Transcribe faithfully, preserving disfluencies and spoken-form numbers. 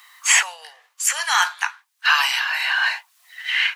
そう、そういうのあった。はいはいはい。